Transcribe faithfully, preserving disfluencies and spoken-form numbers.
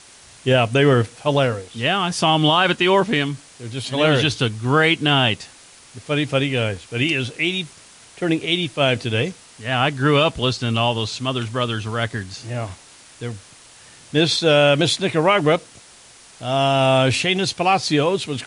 Yeah, they were hilarious. Yeah, I saw him live at the Orpheum. They're just hilarious. It was just a great night. They're funny, funny guys. But he is eighty, turning eighty-five today. Yeah, I grew up listening to all those Smothers Brothers records. Yeah. They're, Miss uh, Miss Nicaragua, uh, Shayna's Palacios was